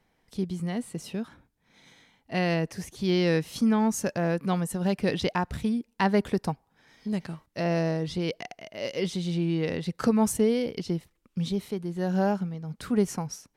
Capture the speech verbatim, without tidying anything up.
qui est business, c'est sûr. Euh, tout ce qui est euh, finance, euh, non, mais c'est vrai que j'ai appris avec le temps. D'accord. Euh, j'ai, euh, j'ai, j'ai, j'ai commencé, j'ai, j'ai fait des erreurs, mais dans tous les sens.